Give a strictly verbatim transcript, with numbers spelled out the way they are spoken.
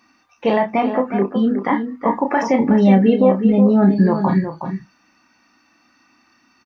ke la tempo fluinta okupas en mia vivo neniun lokon.